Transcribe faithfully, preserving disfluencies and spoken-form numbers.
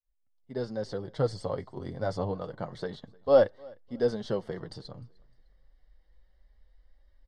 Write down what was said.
he doesn't necessarily trust us all equally, and that's a whole nother conversation. But he doesn't show favoritism.